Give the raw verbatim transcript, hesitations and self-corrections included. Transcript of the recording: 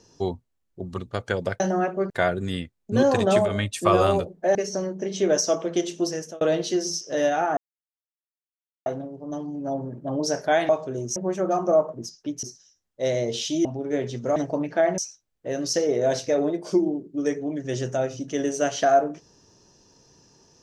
o, o br- papel da Não é por... carne, Não, não, nutritivamente falando. não é questão nutritiva, é só porque, tipo, os restaurantes, é, ah, não, não, não, não usa carne, brócolis. Eu vou jogar um brócolis, pizzas, é, X, hambúrguer de brócolis, não come carne. É, eu não sei, eu acho que é o único legume vegetal aqui que eles acharam